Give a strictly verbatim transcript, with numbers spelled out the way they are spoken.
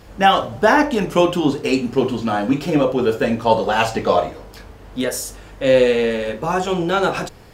Now, back in Pro Tools eight and Pro Tools nine, we came up with a thing called Elastic Audio. Yes. えー、バージョンなな、はち